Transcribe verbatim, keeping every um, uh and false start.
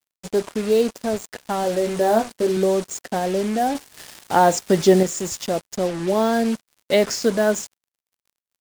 the Creator's calendar, the Lord's calendar, as per Genesis chapter one, Exodus